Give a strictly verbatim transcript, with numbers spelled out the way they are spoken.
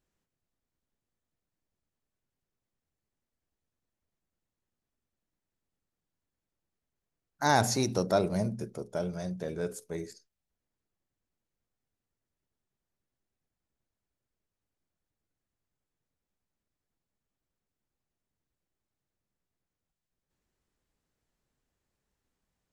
Ah, sí, totalmente, totalmente, el Dead Space.